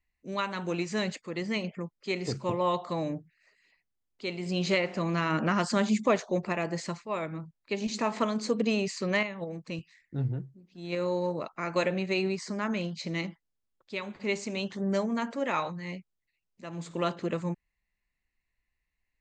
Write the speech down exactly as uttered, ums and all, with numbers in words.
um anabolizante, por exemplo, que eles colocam, que eles injetam na, na ração, a gente pode comparar dessa forma? Porque a gente estava falando sobre isso, né, ontem, Uhum. e eu agora me veio isso na mente, né? Que é um crescimento não natural, né? Da musculatura, vamos